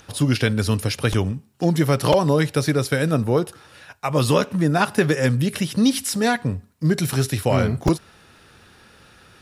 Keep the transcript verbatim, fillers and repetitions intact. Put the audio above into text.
Zugeständnisse und Versprechungen. Und wir vertrauen euch, dass ihr das verändern wollt. Aber sollten wir nach der W M wirklich nichts merken, mittelfristig vor allem, mhm. kurz